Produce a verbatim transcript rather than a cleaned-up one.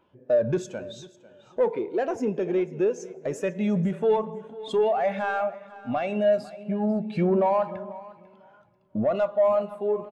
uh, distance. Okay, let us integrate this. I said to you before, so I have minus q q naught one upon four